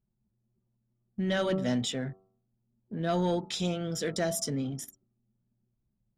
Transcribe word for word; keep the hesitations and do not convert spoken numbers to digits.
No adventure, no old kings or destinies.